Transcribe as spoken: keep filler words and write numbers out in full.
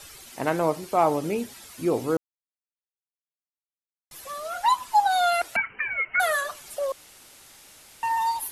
And I know if you follow me, you'll really